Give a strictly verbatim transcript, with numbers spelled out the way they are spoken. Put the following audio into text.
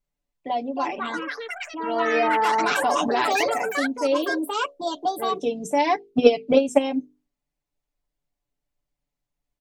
là như vậy nè. Rồi uh, cộng lại tất cả kinh phí, rồi trình xếp duyệt đi xem.